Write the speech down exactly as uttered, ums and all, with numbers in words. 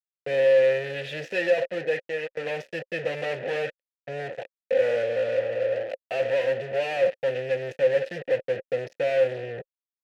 Heu, j'essaye un peu d'acquérir l'anxiété dans ma boîte pour, heu, avoir droit à prendre une année sabbatique, en fait, comme ça, heu